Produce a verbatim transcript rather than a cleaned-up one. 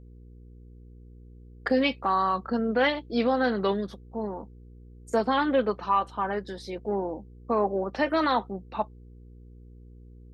그니까. 근데 이번에는 너무 좋고, 진짜 사람들도 다 잘해주시고, 그러고 퇴근하고 밥